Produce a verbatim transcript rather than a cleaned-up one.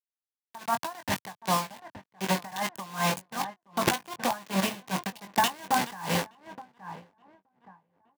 Salvatore Pescatore diventerà il tuo maestro, soprattutto anche in diritto societario e bancario.